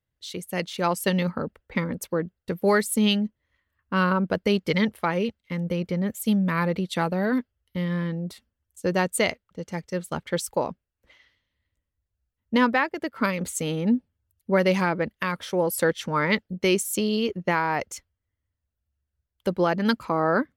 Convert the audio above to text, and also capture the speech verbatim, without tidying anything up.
She said she also knew her parents were divorcing, um, but they didn't fight and they didn't seem mad at each other. And so that's it. Detectives left her school. Now, back at the crime scene, where they have an actual search warrant, they see that the blood in the car